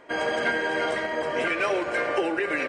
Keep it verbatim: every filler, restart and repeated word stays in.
You know, Old River